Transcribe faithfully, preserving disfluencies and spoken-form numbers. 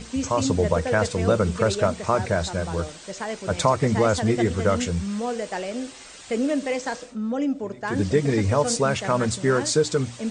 Possible by Cast eleven Prescott Podcast Network, a Talking Glass media production. To the Dignity Health slash Common Spirit System,